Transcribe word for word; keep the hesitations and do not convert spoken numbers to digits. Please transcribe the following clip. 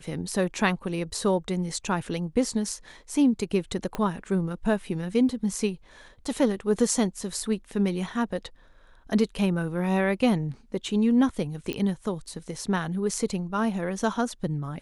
him, so tranquilly absorbed in this trifling business, seemed to give to the quiet room a perfume of intimacy, to fill it with a sense of sweet familiar habit, and it came over her again that she knew nothing of the inner thoughts of this man who was sitting by her as a husband might.